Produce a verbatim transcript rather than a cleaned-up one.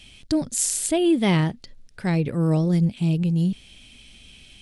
"Don't say that," cried Earl in agony.